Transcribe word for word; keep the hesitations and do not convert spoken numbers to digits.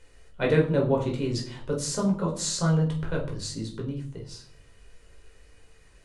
I don't know what it is, but some God's silent purpose is beneath this.